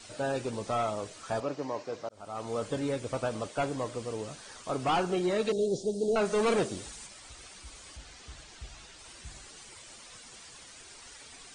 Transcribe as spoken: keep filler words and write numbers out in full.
पता है कि मुता खैबर के मौके पर हराम हुआ, फिर यह है कि फतह मक्का के मौके पर हुआ, और बाद में यह है कि नहीं उस वक्त दुनिया से उमर ने किया।